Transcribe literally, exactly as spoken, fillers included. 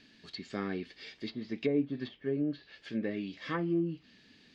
forty-five. This is the gauge of the strings from the high E